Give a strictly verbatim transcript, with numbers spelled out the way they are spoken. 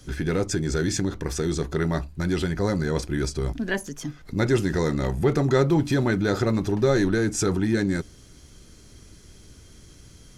Федерации независимых профсоюзов Крыма. Надежда Николаевна, я вас приветствую. Здравствуйте. Надежда Николаевна, в этом году темой для охраны труда является влияние